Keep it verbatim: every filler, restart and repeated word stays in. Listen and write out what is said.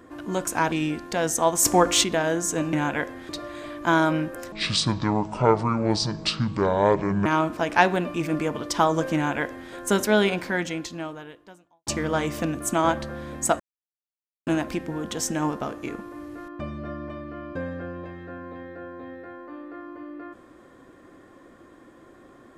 looks at me, does all the sports she does, and at her. Um, she said the recovery wasn't too bad, and now like I wouldn't even be able to tell looking at her. So it's really encouraging to know that it doesn't alter your life, and it's not something that people would just know about you.